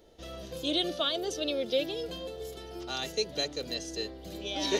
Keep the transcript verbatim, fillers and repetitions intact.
You didn't find this when you were digging? Uh, I think Becca missed it. Yeah.